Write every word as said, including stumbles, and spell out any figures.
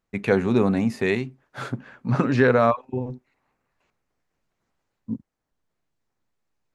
E que ajuda, eu nem sei. Mas no geral,